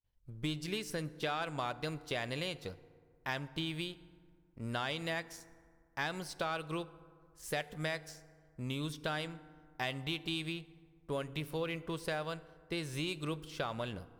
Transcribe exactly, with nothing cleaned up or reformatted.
बिजली संचार माध्यम चैनलें च M T V, nine x, M star group, set max, news time, N D T V, twenty four into सेवन ते जी group शामल न।